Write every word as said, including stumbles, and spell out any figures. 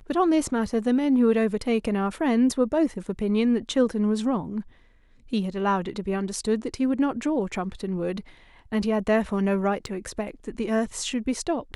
But on this matter the men who had overtaken our friends were both of opinion that Chiltern was wrong. He had allowed it to be understood that he would not draw Trumpeton Wood, and he had therefore no right to expect that the earths should be stopped.